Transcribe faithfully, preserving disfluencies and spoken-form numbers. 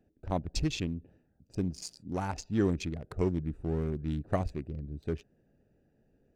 competition since last year when she got COVID before the CrossFit Games. And so she,